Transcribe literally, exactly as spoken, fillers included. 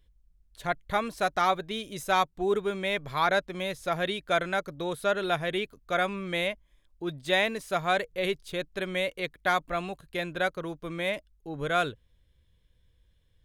छठम शताब्दी ईसा पूर्वमे भारतमे शहरीकरणक दोसर लहरिक क्रममे उज्जैन शहर एहि क्षेत्रमे एकटा प्रमुख केन्द्रक रूपमे उभरल।